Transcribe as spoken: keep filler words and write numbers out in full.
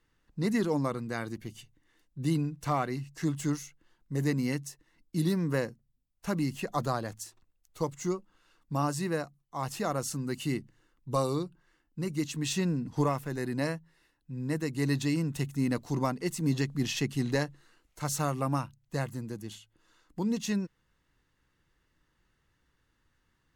Nedir onların derdi peki? Din, tarih, kültür, medeniyet, ilim ve tabii ki adalet. Topçu, mazi ve ati arasındaki bağı ne geçmişin hurafelerine ne de geleceğin tekniğine kurban etmeyecek bir şekilde tasarlama derdindedir. Bunun için